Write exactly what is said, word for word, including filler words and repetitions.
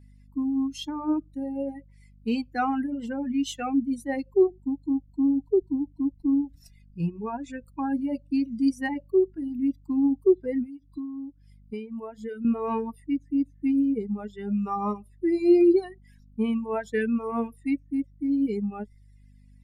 coucou chantait, et dans le joli chant disait coucou, coucou, coucou, coucou. Et moi je croyais qu'il disait coupez-lui le cou, coupez-lui le cou. Et moi je m'enfuis, fuis, fuis, et moi je m'enfuyais, et moi je m'enfuis, fuis, fuis, et moi